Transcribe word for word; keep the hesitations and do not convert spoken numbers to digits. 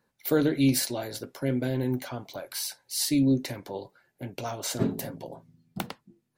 Further east lies the Prambanan Complex, Siwu Temple and Blausan Temple.